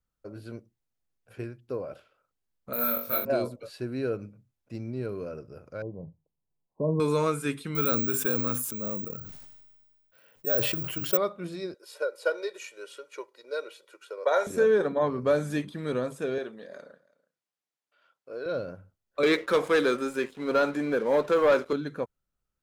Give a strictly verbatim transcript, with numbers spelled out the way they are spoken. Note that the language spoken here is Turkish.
Bizim Ferit de var. Ha, Ferdi Ya Özben. seviyorsun. Dinliyor bu arada. Aynen. Sen de o zaman Zeki Müren de sevmezsin abi. Ya şimdi Türk sanat müziği sen, sen ne düşünüyorsun? Çok dinler misin Türk sanat Ben müziği? severim abi. Ben Zeki Müren severim yani. Öyle mi? Ayık kafayla da Zeki Müren dinlerim. Ama tabii alkollü kafa.